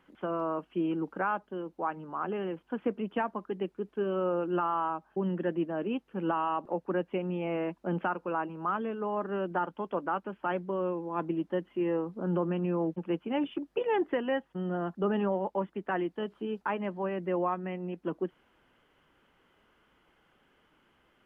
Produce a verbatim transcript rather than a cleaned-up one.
să fi lucrat cu animale, să se priceapă cât de cât la un grădinărit, la o curățenie în țarcul animalelor, dar totodată să aibă abilități în domeniul întreținerii și, bineînțeles, în domeniul ospitalității ai nevoie de oameni plăcuți.